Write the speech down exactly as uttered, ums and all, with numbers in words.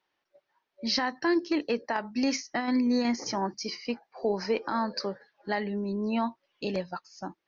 J'attends qu'il établisse un lien scientifique prouvé entre l'aluminium et les vaccins.